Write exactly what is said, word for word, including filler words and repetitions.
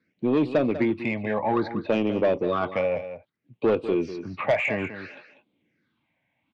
at least on the B team, we were always complaining about the lack of blitzes and pressure.